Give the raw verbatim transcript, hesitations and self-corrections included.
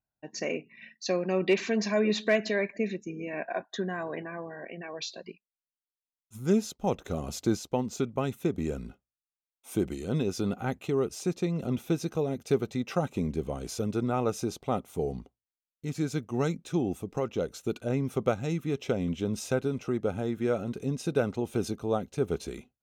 let's say. So no difference how you spread your activity uh, up to now in our in our study. This podcast is sponsored by Fibion. Fibion is an accurate sitting and physical activity tracking device and analysis platform. It is a great tool for projects that aim for behavior change in sedentary behavior and incidental physical activity.